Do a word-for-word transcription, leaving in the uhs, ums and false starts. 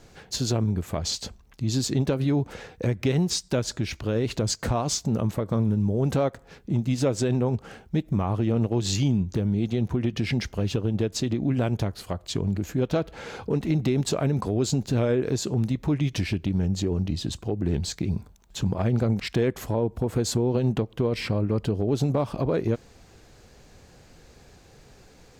Zusammengefasst. Dieses Interview ergänzt das Gespräch, das Carsten am vergangenen Montag in dieser Sendung mit Marion Rosin, der medienpolitischen Sprecherin der C D U-Landtagsfraktion, geführt hat und in dem zu einem großen Teil es um die politische Dimension dieses Problems ging. Zum Eingang stellt Frau Professorin Doktor Charlotte Rosenbach aber eher